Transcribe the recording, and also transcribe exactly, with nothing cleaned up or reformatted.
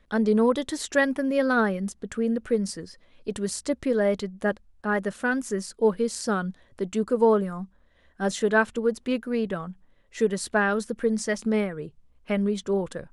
and in order to strengthen the alliance between the princes, it was stipulated that either Francis or his son, the Duke of Orleans, as should afterwards be agreed on, should espouse the Princess Mary, Henry's daughter.